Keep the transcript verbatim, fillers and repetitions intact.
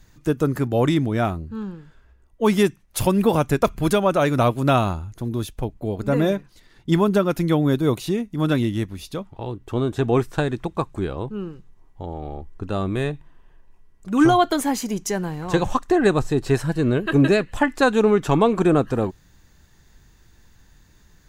됐던 그 머리 모양. 음. 어 이게 전 거 같아. 딱 보자마자 아 이거 나구나 정도 싶었고 그다음에 네. 임원장 같은 경우에도 역시 임원장 얘기해 보시죠. 어 저는 제 머리 스타일이 똑같고요. 음. 어 그다음에 놀라웠던 저, 사실이 있잖아요. 제가 확대를 해봤어요 제 사진을. 근데 팔자주름을 저만 그려놨더라고.